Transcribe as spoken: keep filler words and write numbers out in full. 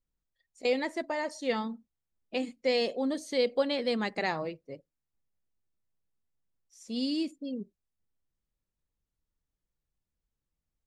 Si hay una separación, este, uno se pone demacrado, ¿viste? Sí, sí.